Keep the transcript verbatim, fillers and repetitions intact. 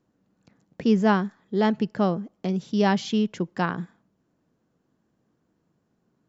Pizza Lime Pickle and Hiyashi Chuka